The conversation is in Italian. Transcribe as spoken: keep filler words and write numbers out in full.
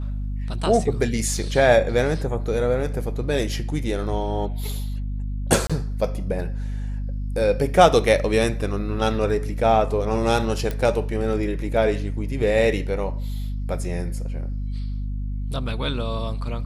Comunque Fantastico. bellissimo, cioè veramente fatto, era veramente fatto bene, i circuiti erano fatti bene. Eh, peccato che ovviamente non, non hanno replicato, non hanno cercato più o meno di replicare i circuiti veri, però pazienza, cioè. Vabbè, quello ancora